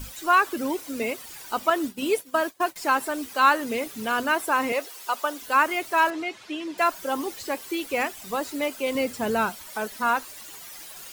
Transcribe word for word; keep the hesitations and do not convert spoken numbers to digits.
पुछबाक रूप में अपन बीस वर्षक शासनकाल में नाना साहेब अपन कार्यकाल में तीन टा प्रमुख शक्ति के वश में केने छलाह, अर्थात